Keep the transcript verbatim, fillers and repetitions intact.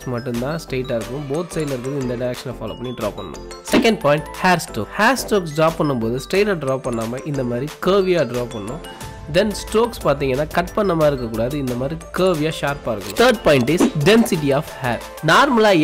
மட்டும்தான் ஸ்ட்ரெயிட்டா இருக்கும். போத் சைடுல இருக்குது இந்த டைரக்ஷனை ஃபாலோ பண்ணி டிரா பண்ணணும். Second point hair stroke. Hair strokes draw பண்ணும்போது ஸ்ட்ரெயிட்டா டிரா பண்ணாம இந்த மாதிரி கர்வியா டிரா பண்ணணும். தென் ஸ்ட்ரோக்ஸ் பார்த்தீங்கன்னா கட் பண்ண மாதிரி இருக்கக்கூடாது, இந்த மாதிரி கர்வியா ஷார்ப்பா இருக்கும். Third point is density of hair. நார்மலா